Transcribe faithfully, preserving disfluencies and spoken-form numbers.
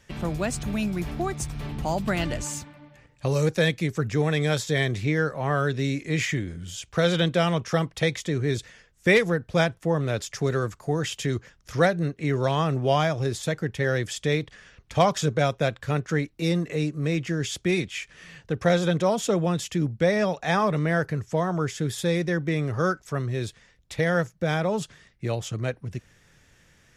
For West Wing Reports, Paul Brandis. Hello, thank you for joining us, and here are the issues. President Donald Trump takes to his favorite platform, that's Twitter, of course, to threaten Iran while his Secretary of State talks about that country in a major speech. The president also wants to bail out American farmers who say they're being hurt from his tariff battles. He also met with the